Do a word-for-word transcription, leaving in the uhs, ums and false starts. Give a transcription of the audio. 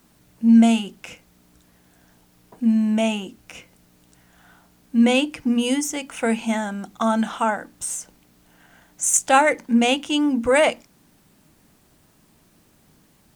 Make, make. Make music for him on harps. Start making brick.